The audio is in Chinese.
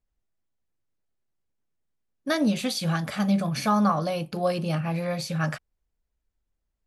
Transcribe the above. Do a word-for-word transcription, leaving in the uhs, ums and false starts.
那你是喜欢看那种烧脑类多一点，还是喜欢看？